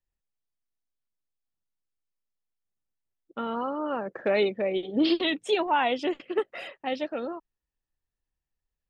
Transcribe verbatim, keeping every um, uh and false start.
哦，可以可以，你计划还是还是很好。